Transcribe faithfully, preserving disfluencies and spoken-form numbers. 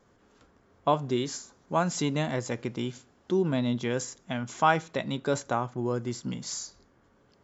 Of these, one senior executive, two managers and five technical staff were dismissed.